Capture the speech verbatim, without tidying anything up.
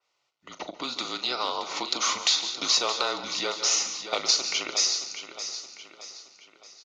lui propose de venir à un photoshoot de Serena Williams à Los Angeles.